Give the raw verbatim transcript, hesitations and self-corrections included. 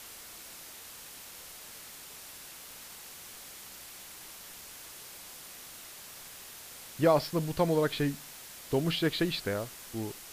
Ya aslında bu tam olarak şey, domuz çiçek şey işte ya. Bu